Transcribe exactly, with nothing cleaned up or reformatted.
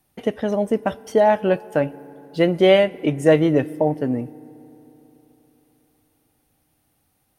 était présenté par Pierre Loctin, Geneviève et Xavier de Fontenay.